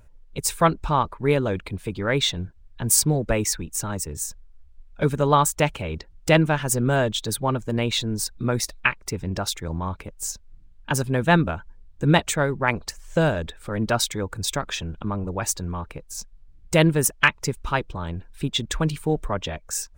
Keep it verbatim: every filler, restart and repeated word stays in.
its front park rear-load configuration, and small bay suite sizes. Over the last decade, Denver has emerged as one of the nation's most active industrial markets. As of November, the metro ranked third for industrial construction among the Western markets. Denver's active pipeline featured twenty-four projects